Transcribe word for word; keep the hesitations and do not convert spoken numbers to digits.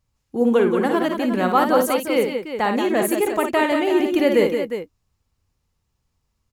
உங்கள் உணவகத்தின் ரவா தோசைக்கு தனி ரசிகர் பட்டாளமே இருக்கிறது.